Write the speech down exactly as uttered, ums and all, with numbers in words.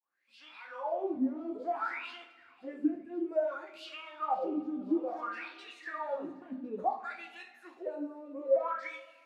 Hallo? Wir sind im Merch. Guck mal, die sitzen.